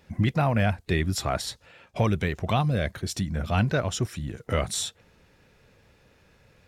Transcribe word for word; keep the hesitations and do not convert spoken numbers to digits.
Mit navn er David Træs. Holdet bag programmet er Christine Randa og Sofie Ørts.